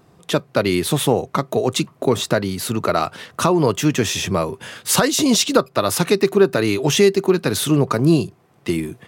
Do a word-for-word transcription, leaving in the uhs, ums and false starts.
ちゃったり粗相かっこ落ちっこしたりするから買うのを躊躇してしまう。最新式だったら避けてくれたり教えてくれたりするのかにっていう